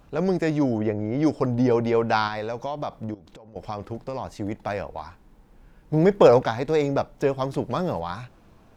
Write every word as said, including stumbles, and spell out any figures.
แล้วมึงจะอยู่อย่างนี้อยู่คนเดียวเดียวดายแล้วก็แบบอยู่จมกับความทุกข์ตลอดชีวิตไปเหรอวะมึงไม่เปิดโอกาสให้ตัวเองแบบเจอความสุขมั้งเหรอวะ